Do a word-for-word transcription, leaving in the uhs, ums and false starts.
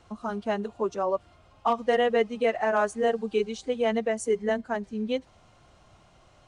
Xankəndi Xocalov. Ağdərə və digər ərazilər bu gedişlə yeni bəhs edilən kontingent